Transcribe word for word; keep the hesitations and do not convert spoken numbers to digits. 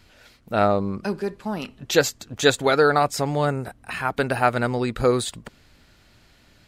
Um, oh, good point. Just just whether or not someone happened to have an Emily Post